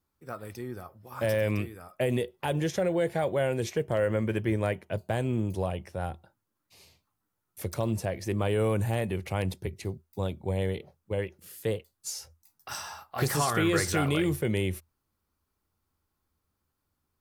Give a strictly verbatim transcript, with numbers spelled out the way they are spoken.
that they do that. Why do um, they do that? And I'm just trying to work out where on the strip I remember there being like a bend like that. For context, in my own head of trying to picture like where it where it fits. I can't remember exactly. Because the sphere is too new for me.